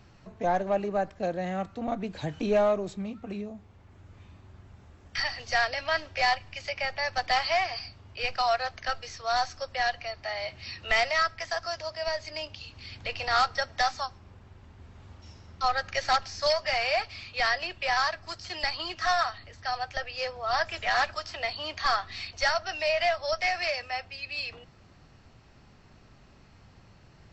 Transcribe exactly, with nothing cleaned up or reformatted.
प्यार वाली बात कर रहे हैं और तुम अभी घटिया और उसमें ही पड़ी हो। जाने मन, प्यार किसे कहता है पता है? एक औरत का विश्वास को प्यार कहता है। मैंने आपके साथ कोई धोखेबाजी नहीं की, लेकिन आप जब दस औरत के साथ सो गए, यानी प्यार कुछ नहीं था। इसका मतलब ये हुआ कि प्यार कुछ नहीं था। जब मेरे होते हुए मैं बीवी